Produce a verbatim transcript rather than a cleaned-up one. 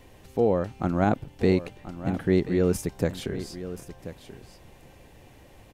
Four, unwrap, bake, Four, unwrap, and create bake, realistic textures. And create realistic textures.